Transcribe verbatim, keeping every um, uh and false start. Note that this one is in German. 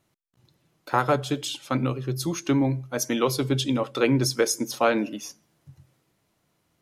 Karadzic fand noch ihre Zustimmung, als Milosevic ihn auf Drängen des Westens fallen ließ.